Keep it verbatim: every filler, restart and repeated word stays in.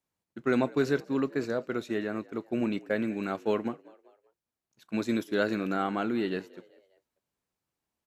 El problema puede ser tú lo que sea, pero si ella no te lo comunica de ninguna forma, es como si no estuvieras haciendo nada malo y ella esté